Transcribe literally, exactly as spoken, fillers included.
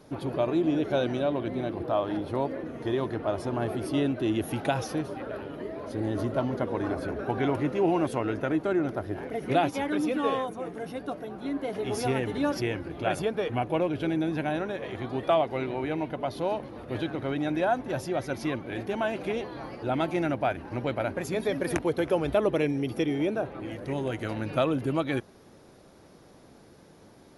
en su carril y deja de mirar lo que tiene al costado. Y yo creo que para ser más eficientes y eficaces se necesita mucha coordinación, porque el objetivo es uno solo, el territorio no está gente. Gracias, presidente. ¿Muchos proyectos pendientes del y gobierno siempre, anterior? Siempre, claro. Presidente. Me acuerdo que yo en la Intendencia Canelones ejecutaba con el gobierno que pasó proyectos que venían de antes y así va a ser siempre. El tema es que la máquina no pare, no puede parar. Presidente, ¿el presupuesto hay que aumentarlo para el Ministerio de Vivienda? Y todo hay que aumentarlo, el tema que